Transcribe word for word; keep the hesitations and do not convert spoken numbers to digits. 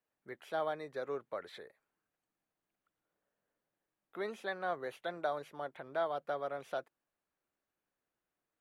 વિકસાવવાની જરૂર પડશે. ક્વીન્સલેન્ડના વેસ્ટર્ન ડાઉન્સમાં ઠંડા વાતાવરણ સાથે